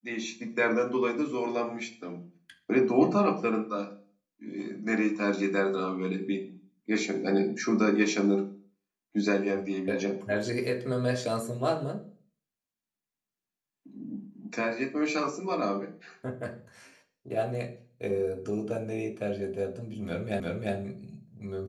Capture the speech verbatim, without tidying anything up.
değişikliklerden dolayı da zorlanmıştım. Böyle doğu taraflarında e, nereyi tercih ederdin abi, böyle bir yaşam, hani şurada yaşanır güzel yer diyebileceğim. Tercih etmeme şansın var mı? Tercih etmeme şansım var abi. Yani e, doğudan nereyi tercih ederdim bilmiyorum. Yani, yani